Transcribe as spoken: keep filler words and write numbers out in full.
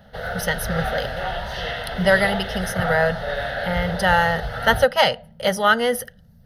percent smoothly. There are going to be kinks in the road, and uh, that's okay. As long as